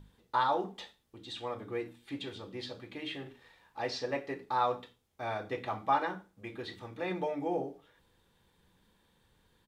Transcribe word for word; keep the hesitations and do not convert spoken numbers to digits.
out, which is one of the great features of this application. I selected out uh, the campana, because if I'm playing bongo,